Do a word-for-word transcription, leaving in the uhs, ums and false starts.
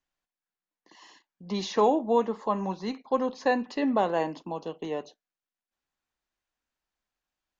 Die Show wurde von Musikproduzent Timbaland moderiert.